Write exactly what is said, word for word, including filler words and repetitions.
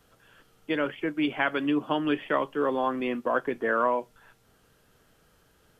You know, should we have a new homeless shelter along the Embarcadero?